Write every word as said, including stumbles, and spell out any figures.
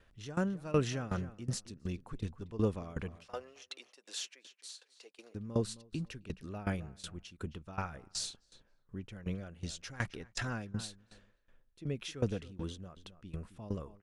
Jean Valjean instantly quitted the boulevard and plunged into the streets, taking the most intricate lines which he could devise, returning on his track at times to make sure that he was not being followed.